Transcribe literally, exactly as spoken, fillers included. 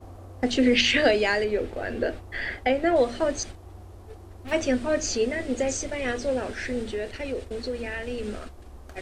它确实是和压力有关的。哎，那我好奇，我还挺好奇，那你在西班牙做老师，你觉得他有工作压力吗？